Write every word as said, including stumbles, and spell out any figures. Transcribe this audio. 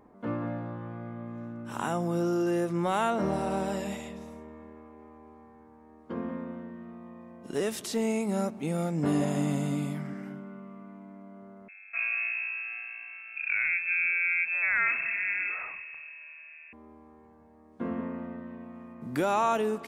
I will live my life lifting up your name. God who